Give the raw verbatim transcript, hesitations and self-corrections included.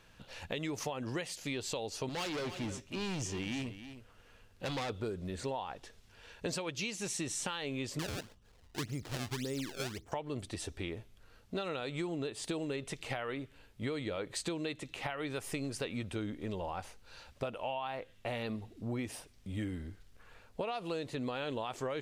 And you'll find rest for your souls. For my yoke is easy and my burden is light. And so what Jesus is saying is not, if you come to me, all your problems disappear. No, no, no. You'll still need to carry your yoke, still need to carry the things that you do in life. But I am with you. What I've learned in my own life, Rose